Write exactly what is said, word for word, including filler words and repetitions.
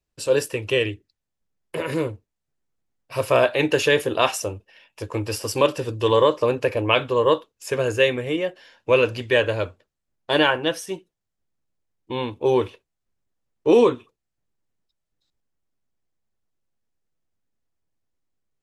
سؤال استنكاري. فانت شايف الاحسن كنت استثمرت في الدولارات، لو انت كان معاك دولارات سيبها زي ما هي، ولا تجيب بيها ذهب؟ انا عن نفسي. امم قول. قول.